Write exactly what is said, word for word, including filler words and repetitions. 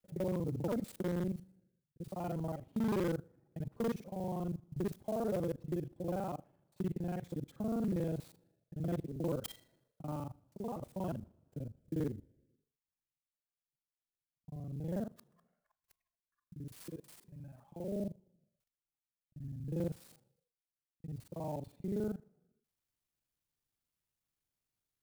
go to the brake spoon, this item right here, and push on this part of it to get it pulled out, so you can actually turn this and make it work. Uh, it's a lot of fun to do. On there, this sits in that hole, and this installs here.